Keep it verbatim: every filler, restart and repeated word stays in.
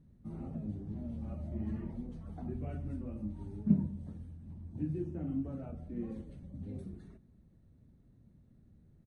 आपके डिपार्टमेंट वालों को जिस जिसका नंबर आपके